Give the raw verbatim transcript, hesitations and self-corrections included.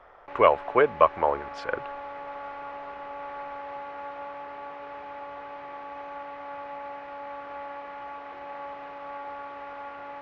Twelve quid, Buck Mulligan said.